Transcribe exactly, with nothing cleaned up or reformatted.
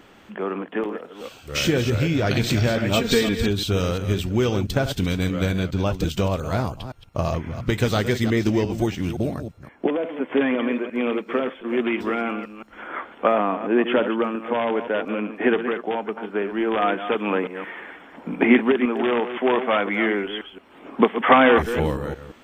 go to Methuselah. So. Right. Yeah, he, I guess he hadn't updated his uh, his will and testament, and then had left his daughter out uh, because I guess he made the will before she was born. Well, that's the thing. I mean, the, you know, the press really ran. Uh, they tried to run far with that and then hit a brick wall because they realized suddenly he had written the will four or five years before prior. Before, right.